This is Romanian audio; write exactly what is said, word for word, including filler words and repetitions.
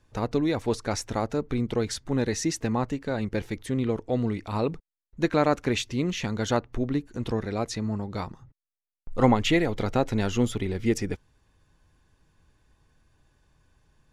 tatălui a fost castrată printr-o expunere sistematică a imperfecțiunilor omului alb, declarat creștin și angajat public într-o relație monogamă. Romancierii au tratat neajunsurile vieții de